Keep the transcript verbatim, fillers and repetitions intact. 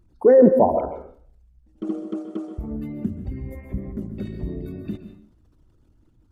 grandfather.